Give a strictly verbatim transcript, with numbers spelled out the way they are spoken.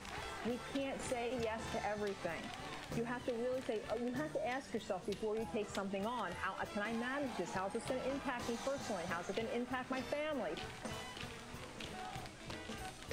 We can't say yes to everything. You have to really say, you have to ask yourself before you take something on, how can I manage this? How is this going to impact me personally? How is it going to impact my family?